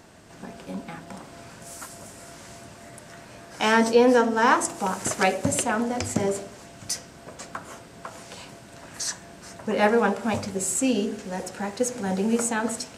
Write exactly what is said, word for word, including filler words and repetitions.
like an apple. And in the last box, write the sound that says T. Okay. Would everyone point to the C? Let's practice blending these sounds together.